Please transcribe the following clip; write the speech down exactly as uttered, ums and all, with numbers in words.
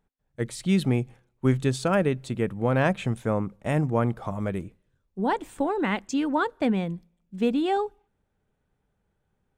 Excuse me, we've decided to get one action film and one comedy. What format do you want them in? Video,